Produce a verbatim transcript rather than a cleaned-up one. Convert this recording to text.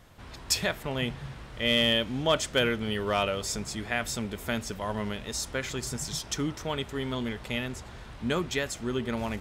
Definitely uh, much better than the Arado, since you have some defensive armament, especially since it's two twenty-three millimeter cannons. No jet's really going to want to